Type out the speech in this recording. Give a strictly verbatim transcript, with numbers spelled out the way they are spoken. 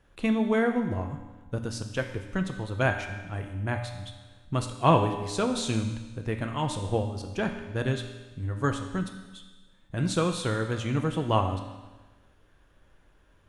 came aware of a law that the subjective principles of action, that is maxims, must always be so assumed that they can also hold as objective, that is, universal principles, and so serve as universal laws